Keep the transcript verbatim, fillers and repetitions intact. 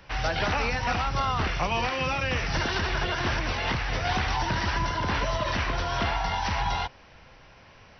Están sonriendo, vamos. Vamos, vamos, dale.